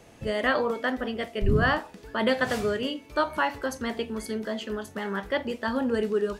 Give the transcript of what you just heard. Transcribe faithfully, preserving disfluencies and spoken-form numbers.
gara urutan peringkat kedua pada kategori Top five Cosmetic Muslim Consumer Spend Market di tahun dua ribu dua